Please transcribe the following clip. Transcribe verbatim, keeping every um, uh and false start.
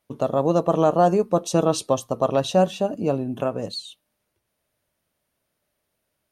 La consulta rebuda per la ràdio pot ser resposta per la xarxa i a l'inrevés.